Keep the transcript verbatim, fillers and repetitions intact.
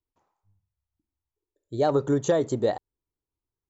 Я выключай тебя!